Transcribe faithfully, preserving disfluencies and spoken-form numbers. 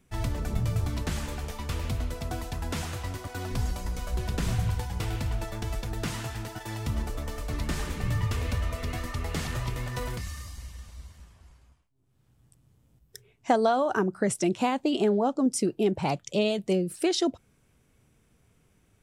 Hello, I'm Kristen Cathy, and welcome to Impact Ed, the official